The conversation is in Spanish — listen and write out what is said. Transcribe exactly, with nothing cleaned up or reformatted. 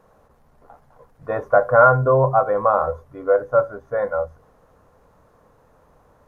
Destacando además diversas escenas